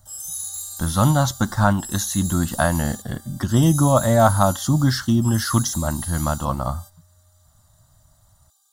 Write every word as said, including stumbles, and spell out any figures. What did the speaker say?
Besonders bekannt ist sie durch eine äh, Gregor Erhard zugeschriebene Schutzmantel-Madonna.